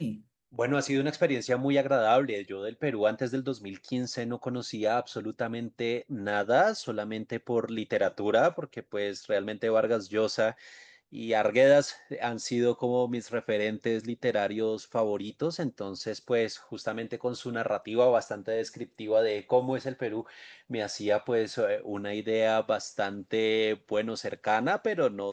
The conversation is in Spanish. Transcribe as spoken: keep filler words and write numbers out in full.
Bueno, ha sido una experiencia muy agradable. Yo del Perú antes del dos mil quince no conocía absolutamente nada, solamente por literatura, porque pues realmente Vargas Llosa y Arguedas han sido como mis referentes literarios favoritos. Entonces pues justamente con su narrativa bastante descriptiva de cómo es el Perú, me hacía pues eh, una idea bastante, bueno, cercana, pero no